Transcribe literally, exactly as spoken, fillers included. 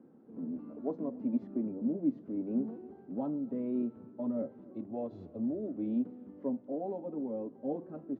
It was not T V screening, a movie screening, mm-hmm. One Day on Earth. It was a movie from all over the world, all countries